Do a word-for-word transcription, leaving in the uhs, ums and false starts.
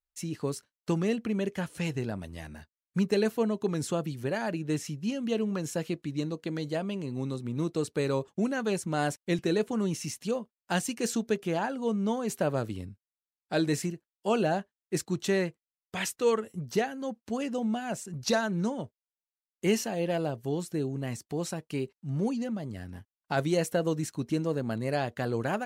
hijos, tomé el primer café de la mañana. Mi teléfono comenzó a vibrar y decidí enviar un mensaje pidiendo que me llamen en unos minutos, pero una vez más el teléfono insistió, así que supe que algo no estaba bien. Al decir hola, escuché, «Pastor, ya no puedo más, ya no». Esa era la voz de una esposa que, muy de mañana, había estado discutiendo de manera acalorada